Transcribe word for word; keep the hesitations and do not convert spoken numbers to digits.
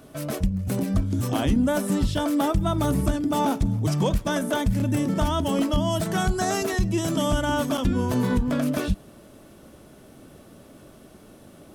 Ainda se chamava Macemba, os cotais acreditavam e nós que nem ignorávamos.